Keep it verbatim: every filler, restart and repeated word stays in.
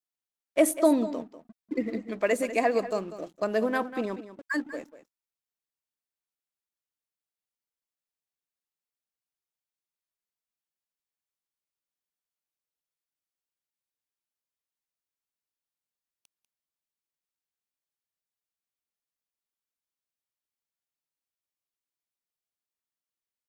Es tonto. Me parece que es algo tonto. Cuando es una opinión personal, pues.